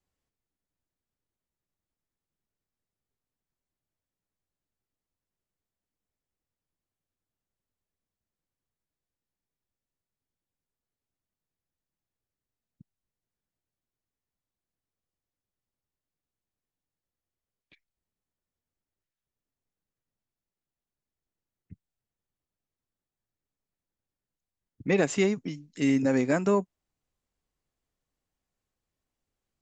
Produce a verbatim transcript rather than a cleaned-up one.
Mira, sí, hay, y- y navegando